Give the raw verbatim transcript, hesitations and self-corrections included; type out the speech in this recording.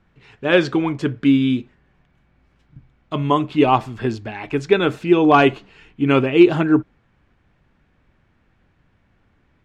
That is going to be a monkey off of his back. It's going to feel like, you know, the eight hundred